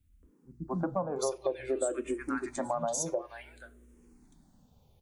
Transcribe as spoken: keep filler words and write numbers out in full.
Você planejou sua atividade de fim de semana ainda?